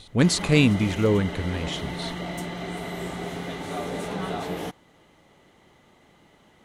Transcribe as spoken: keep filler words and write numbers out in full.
Whence came these low incarnations?